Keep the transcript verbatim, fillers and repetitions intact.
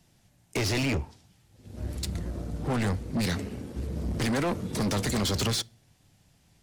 ese lío? Julio, mira, primero contarte que nosotros